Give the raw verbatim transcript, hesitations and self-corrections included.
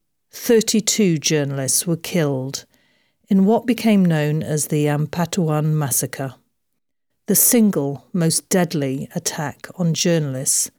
thirty-two journalists were killed in what became known as the Ampatuan Massacre, the single most deadly attack on journalists